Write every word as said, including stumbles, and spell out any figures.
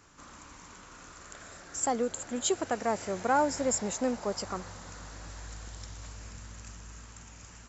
салют включи фотографию в браузере смешным котиком